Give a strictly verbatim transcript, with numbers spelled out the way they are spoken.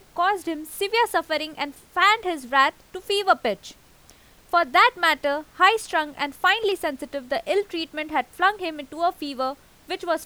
caused him severe suffering and fanned his wrath to fever pitch. For that matter, high-strung and finely sensitive, the ill treatment had flung him into a fever which was